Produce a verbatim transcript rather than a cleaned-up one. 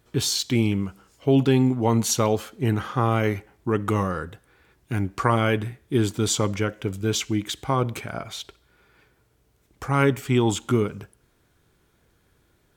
esteem, holding oneself in high regard, and pride is the subject of this week's podcast. Pride feels good.